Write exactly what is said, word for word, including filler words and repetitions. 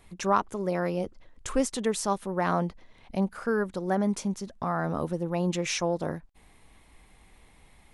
dropped the lariat, twisted herself around, and curved a lemon-tinted arm over the ranger's shoulder.